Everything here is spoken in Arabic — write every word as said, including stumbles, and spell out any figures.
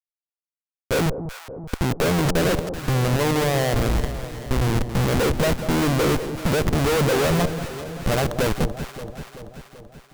تاني ثلاث ان هو ما لقيت نفسي بقيت جات جوه دوامه ملهاش لازمه.